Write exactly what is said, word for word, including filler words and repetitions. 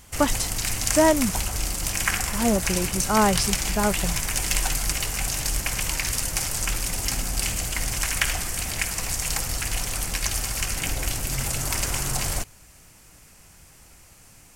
But then, wildly his eyes looked about him.